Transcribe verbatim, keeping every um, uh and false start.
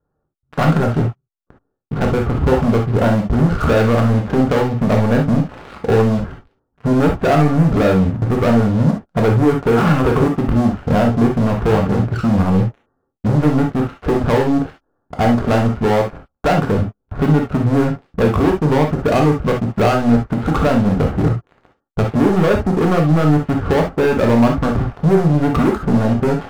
Danke dafür. Ich habe ja versprochen, dass ich einen Brief schreibe an den zehntausendsten Abonnenten und sie möchte anonym bleiben. Es ist anonym, aber hier ist der, ah, der kurze Brief. Ja, ich lese ihn mal vor, den ich geschrieben habe. Liebe Misses zehntausend, ein kleines Wort. Danke. Finde zu dir, weil große Worte für alles, was ich sagen möchte, zu klein sind dafür. Das Leben läuft nicht immer, wie man es sich vorstellt, aber manchmal passieren diese Glücksmomente,